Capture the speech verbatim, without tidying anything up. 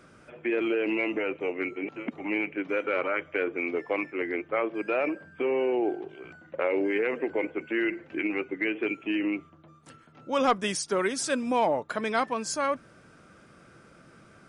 S P L A members of international community that are actors in the conflict in South Sudan. So uh, we have to constitute investigation teams. We'll have these stories and more coming up on South